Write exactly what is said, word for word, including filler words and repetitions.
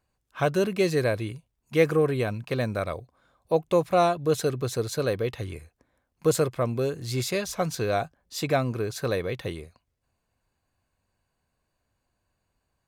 हादोर गेजेरारि (ग्रेगरियान) केलेन्डाराव, अक्ट'फ्रा बोसोर बोसोर सोलायबाय थायो, बोसोरफ्रामबो जिसे सानसोआ सिगांग्रो सोलायबाय थायो।